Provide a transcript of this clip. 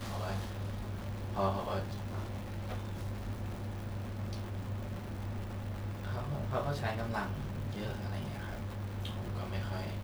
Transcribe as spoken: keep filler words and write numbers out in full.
はいเขาเขาเขาก็ใช้กำลังเยอะอะไรเงี้ยครับผมก็ไม่ค่อย